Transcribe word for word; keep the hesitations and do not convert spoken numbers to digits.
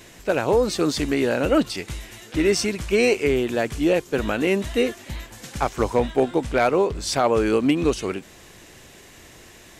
hasta las once, once y media de la noche. Quiere decir que eh, la actividad es permanente, afloja un poco, claro, sábado y domingo sobre